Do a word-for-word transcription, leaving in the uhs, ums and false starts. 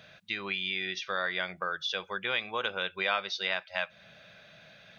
do we use for our young birds? So if we're doing widowhood, we obviously have to have